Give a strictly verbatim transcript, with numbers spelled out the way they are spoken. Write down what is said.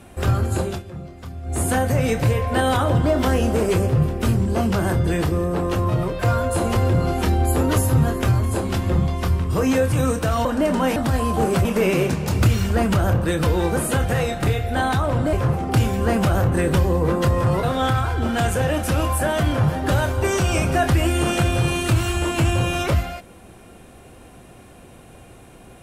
सधैँ भेट्न आउने मैले तिमीलाई मात्र हो हो यो जुदाउने मैले तिमीलाई मात्र हो सधैँ भेट्न आउने तिमीलाई मात्र हो नजर छुट्छन् कति कति